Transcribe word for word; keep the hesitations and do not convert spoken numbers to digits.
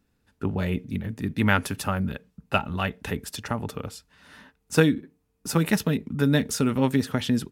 the way, you know, the, the amount of time that that light takes to travel to us. So, so I guess my the next sort of obvious question is,